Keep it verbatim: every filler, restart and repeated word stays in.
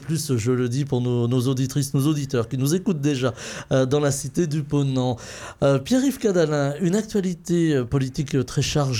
plus, je le dis pour nos, nos auditrices, nos auditeurs qui nous écoutent déjà euh, dans la cité du Ponant. Euh, Pierre-Yves Cadalin, une actualité politique très chargée